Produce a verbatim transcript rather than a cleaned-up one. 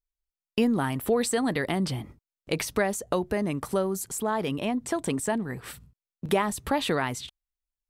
Inline four-cylinder engine. Express open and close sliding and tilting sunroof. Gas pressurized.